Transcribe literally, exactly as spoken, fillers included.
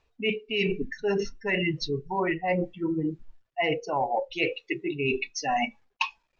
Mit dem Begriff können sowohl Handlungen als auch Objekte belegt sein.